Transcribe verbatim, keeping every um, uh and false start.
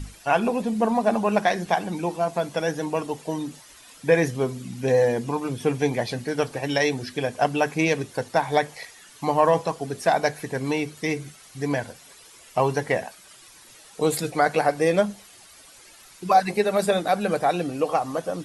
على لغة البرمجة أنا بقول لك عايز أتعلم لغة، فأنت لازم برضو تكون دارس ببروبلم سولفنج عشان تقدر تحل أي مشكلة تقابلك. هي بتفتح لك مهاراتك وبتساعدك في تنمية إيه دماغك أو ذكائك. وصلت معاك لحد هنا؟ وبعد كده مثلا قبل ما أتعلم اللغة عامة